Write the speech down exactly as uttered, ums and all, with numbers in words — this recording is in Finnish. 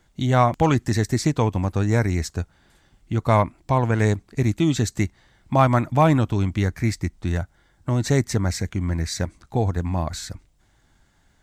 ja poliittisesti sitoutumaton järjestö, joka palvelee erityisesti maailman vainotuimpia kristittyjä noin seitsemässäkymmenessä kohdemaassa.